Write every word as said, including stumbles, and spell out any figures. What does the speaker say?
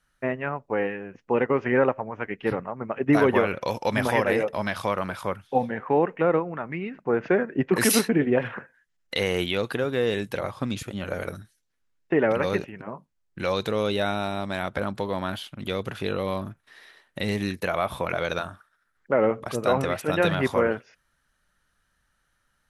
año, pues podré conseguir a la famosa que quiero, ¿no? Me ima- digo Tal yo, cual, o, o me mejor, imagino ¿eh? yo. O mejor, o mejor. O mejor, claro, una Miss, puede ser. ¿Y tú qué preferirías? Eh, yo creo que el trabajo es mi sueño, la verdad. Sí, la verdad Lo, es que sí, ¿no? lo otro ya me la pela un poco más. Yo prefiero el trabajo, la verdad. Claro, con trabajo Bastante, en mis bastante sueños y mejor. pues